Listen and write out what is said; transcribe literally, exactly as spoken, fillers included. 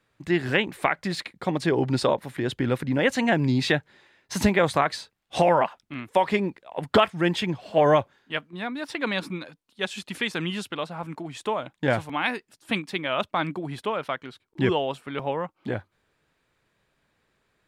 det rent faktisk kommer til at åbne sig op for flere spillere. Fordi når jeg tænker Amnesia, så tænker jeg jo straks horror. Mm. Fucking gut-wrenching horror. Ja, jamen, jeg tænker mere sådan, jeg synes, de fleste Amnesia-spil også har haft en god historie. Ja. Så for mig tænker jeg også bare en god historie, faktisk. Yep. Udover selvfølgelig horror. Ja.